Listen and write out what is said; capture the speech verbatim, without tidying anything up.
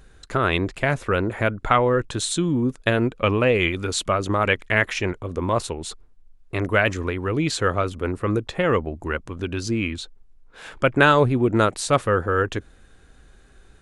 kind, Catherine had power to soothe and allay the spasmodic action of the muscles, and gradually release her husband from the terrible grip of the disease. But now he would not suffer her to